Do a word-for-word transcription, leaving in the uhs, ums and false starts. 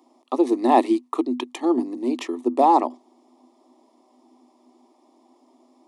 Other than that, he couldn't determine the nature of the battle.